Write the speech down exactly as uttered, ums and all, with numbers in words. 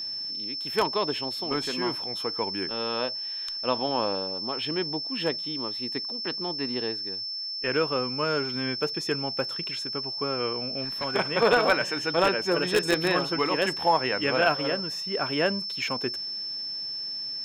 qui fait encore des chansons. Monsieur actuellement. François Corbier. Euh, alors bon, euh, moi j'aimais beaucoup Jackie, moi, parce qu'il était complètement déliré, ce gars. Et alors, euh, moi, je n'aimais pas spécialement Patrick, je sais pas pourquoi euh, on, on me fait en dernier. Voilà, c'est le seul voilà, qui reste. Voilà, c'est obligé de l'aimer. Ou alors tu prends Ariane. Il y avait voilà. Ariane aussi, Ariane qui chantait